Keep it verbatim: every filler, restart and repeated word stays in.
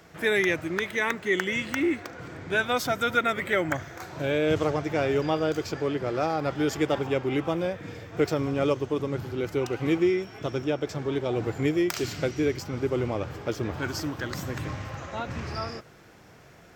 Για την νίκη, αν και λίγοι, δεν δώσατε ούτε ένα δικαίωμα. Ε, πραγματικά η ομάδα έπαιξε πολύ καλά. Αναπλήρωσε και τα παιδιά που λείπανε. Παίξαμε με μυαλό από το πρώτο μέχρι το τελευταίο παιχνίδι. Τα παιδιά παίξαν πολύ καλό παιχνίδι και συγχαρητήρια και στην αντίπαλη ομάδα. Ευχαριστούμε. Ευχαριστούμε. Καλή συνέχεια.